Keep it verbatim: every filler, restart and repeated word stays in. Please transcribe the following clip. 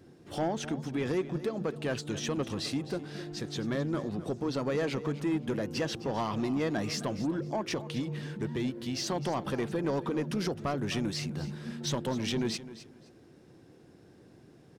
France que vous pouvez réécouter en podcast sur notre site. Cette semaine, on vous propose un voyage aux côtés de la diaspora arménienne à Istanbul, en Turquie, le pays qui, cent ans après les faits, ne reconnaît toujours pas le génocide. cent ans du génocide.